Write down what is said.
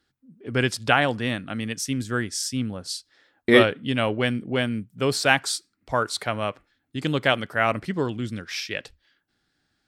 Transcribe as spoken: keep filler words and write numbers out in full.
but it's dialed in. I mean, it seems very seamless. It, but you know, when when those sax parts come up, you can look out in the crowd and people are losing their shit.